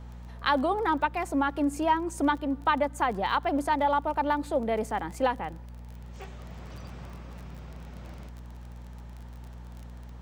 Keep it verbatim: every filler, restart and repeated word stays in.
Agung, nampaknya semakin siang semakin padat saja. Apa yang bisa Anda laporkan langsung dari sana? Silakan.